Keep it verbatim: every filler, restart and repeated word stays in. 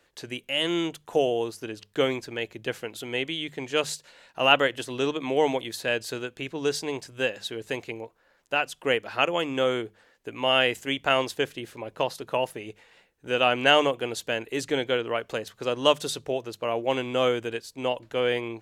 to the end cause that is going to make a difference. And maybe you can just elaborate just a little bit more on what you said so that people listening to this who are thinking, well, that's great, but how do I know that my three pounds fifty for my Costa coffee that I'm now not going to spend is going to go to the right place? Because I'd love to support this, but I want to know that it's not going